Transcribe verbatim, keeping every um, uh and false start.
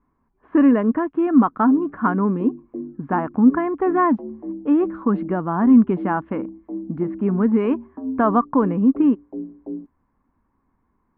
سری لنکا کے مقامی کھانوں میں ذائقوں کا امتزاج ایک خوشگوار انکشاف ہے جس کی مجھے توقع نہیں تھی۔